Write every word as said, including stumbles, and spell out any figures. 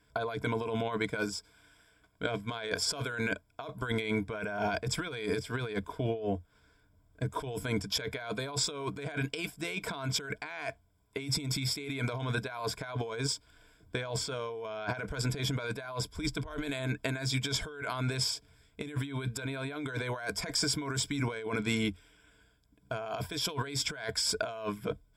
I like them a little more because of my uh, southern upbringing, but uh, it's really it's really a cool a cool thing to check out. They also they had an eighth day concert at A T and T Stadium, the home of the Dallas Cowboys. They also uh, had a presentation by the Dallas Police Department, and, and as you just heard on this interview with Danielle Younger, they were at Texas Motor Speedway, one of the uh, official racetracks of